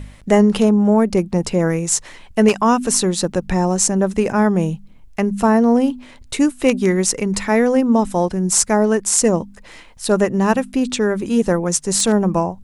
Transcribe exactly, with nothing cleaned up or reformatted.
Then came more dignitaries, and the officers of the palace and of the army, and finally two figures entirely muffled in scarlet silk, so that not a feature of either was discernible.